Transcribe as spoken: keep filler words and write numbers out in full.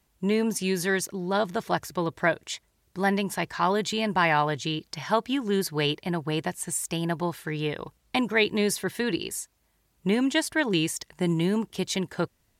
Noom's users love the flexible approach, blending psychology and biology to help you lose weight in a way that's sustainable for you. And great news for foodies. Noom just released the Noom Kitchen Cook.